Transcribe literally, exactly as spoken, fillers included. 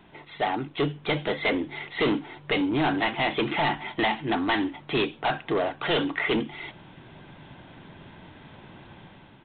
สามจุดเจ็ดเปอร์เซ็นต์ ซึ่งเป็นย้อนราคาสินค้าและน้ำมันที่ปรับตัวเพิ่มขึ้น